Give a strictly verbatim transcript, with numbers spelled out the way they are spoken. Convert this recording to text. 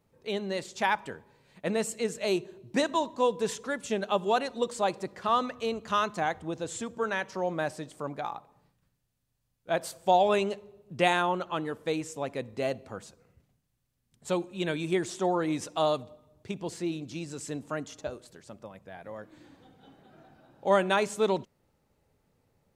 in this chapter. And this is a biblical description of what it looks like to come in contact with a supernatural message from God. That's falling down on your face like a dead person. So, you know, you hear stories of people seeing Jesus in French toast or something like that, or, or a nice little